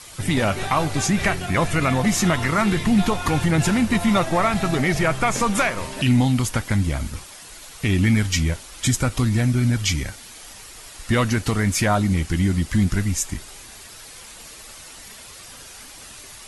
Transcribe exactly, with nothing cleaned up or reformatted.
Fiat Autosica ti offre la nuovissima Grande Punto con finanziamenti fino a quarantadue mesi a tasso zero. Il mondo sta cambiando e l'energia ci sta togliendo energia. Piogge torrenziali nei periodi più imprevisti.